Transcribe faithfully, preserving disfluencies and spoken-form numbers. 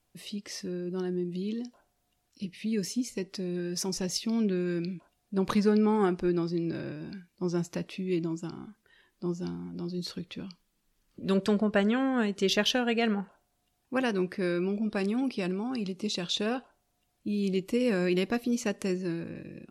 fixe dans la même ville. Et puis aussi cette euh, sensation de, d'emprisonnement un peu dans, une, euh, dans un statut et dans, un, dans, un, dans une structure. Donc ton compagnon était chercheur également ? Voilà, donc euh, mon compagnon qui est allemand, il était chercheur. Il était, euh, il n'avait pas fini sa thèse euh,